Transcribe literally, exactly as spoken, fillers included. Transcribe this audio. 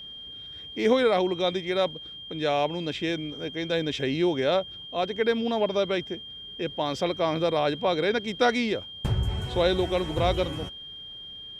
ਇਹੋ ਹੀ ਰਾਹੁਲ ਗਾਂਧੀ ਜਿਹੜਾ ਪੰਜਾਬ ਨੂੰ ਨਸ਼ੇ ਕਹਿੰਦਾ ਨਸ਼ਈ ਹੋ ਗਿਆ, ਅੱਜ ਕਿਹੜੇ ਮੂੰਹ ਨਾਲ ਵੜਦਾ ਪਿਆ ਇੱਥੇ। ਇਹ ਪੰਜ ਸਾਲ ਕਾਂਗਰਸ ਦਾ ਰਾਜ ਭਾਗ ਰਿਹਾ, ਇਹਨਾਂ ਕੀਤਾ ਕੀ ਆ ਸਵਾਏ ਲੋਕਾਂ ਨੂੰ ਗੁੰਮਰਾਹ ਕਰਨ ਤੋਂ।